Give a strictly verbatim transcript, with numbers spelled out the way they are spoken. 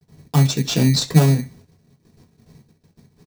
Auto change color.